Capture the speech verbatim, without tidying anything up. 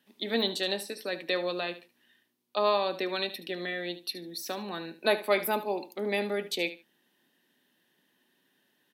even in Genesis, like, they were like, oh, they wanted to get married to someone. Like, for example, remember Jake?